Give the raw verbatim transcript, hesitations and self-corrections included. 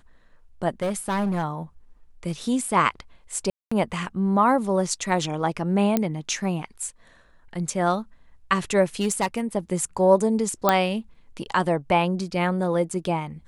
But this I know, that he sat staring at that marvelous treasure like a man in a trance, until, after a few seconds of this golden display, the other banged down the lids again,